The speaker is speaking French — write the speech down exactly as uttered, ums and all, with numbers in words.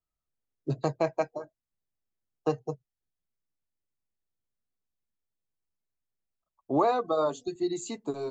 Ouais, bah, je te félicite.